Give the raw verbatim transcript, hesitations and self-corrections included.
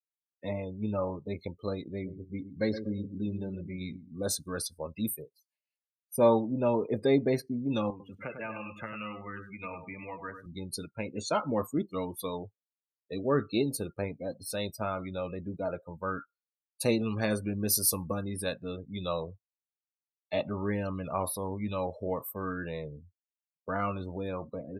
and, you know, they can play, they be basically leading them to be less aggressive on defense. So, you know, if they basically, you know, just cut down on the turnovers, you know, being more aggressive, getting to the paint, they shot more free throws, so they were getting to the paint, but at the same time, you know, they do got to convert. Tatum has been missing some bunnies at the, you know, at the rim, and also, you know, Horford and Brown as well. But at the